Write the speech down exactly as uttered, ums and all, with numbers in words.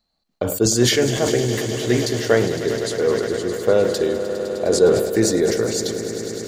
A physician having completed training in this field is referred to as a physiatrist.